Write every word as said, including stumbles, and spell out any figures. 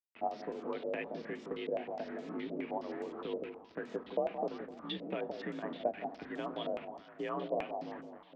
Uh, for the workstation grid, you, you want to also, so it's quite sort of just those two main things. You don't want to, you don't want to